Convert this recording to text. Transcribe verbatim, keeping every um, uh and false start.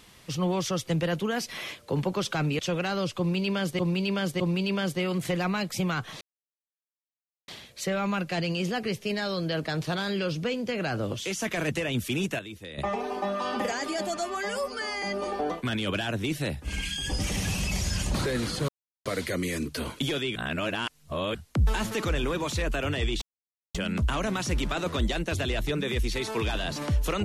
nubosos, temperaturas con pocos cambios, ocho grados con mínimas de con mínimas de con mínimas de once. La máxima se va a marcar en Isla Cristina, donde alcanzarán los veinte grados. Esa carretera infinita, dice. Radio a todo volumen. Maniobrar, dice. Sensor aparcamiento. Yo digo, ah, no era. Oh. Hazte con el nuevo SEAT Arona Edition. Ahora más equipado con llantas de aleación de dieciséis pulgadas. Front